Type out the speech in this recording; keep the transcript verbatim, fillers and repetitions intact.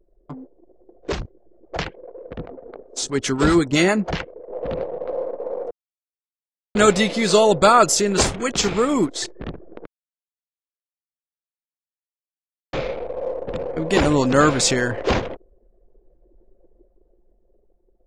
Switcheroo again. You know, D Q's all about seeing the switcheroos. I'm getting a little nervous here.